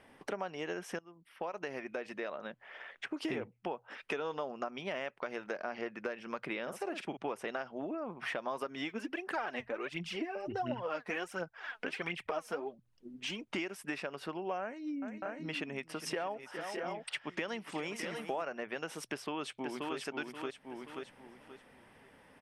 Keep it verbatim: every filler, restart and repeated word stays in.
outra maneira sendo fora da realidade dela, né? Tipo que, Sim. pô, querendo ou não, na minha época, a realidade, a realidade de uma criança era tipo, pô, sair na rua, chamar os amigos e brincar, né, cara? Hoje em dia, não, a criança praticamente passa o dia inteiro se deixar no celular e ai, mexendo em rede social, rede social e, tipo, tendo a influência de fora, né? Vendo essas pessoas, tipo, pessoas, influenciadores, tipo, influenciadores, tipo,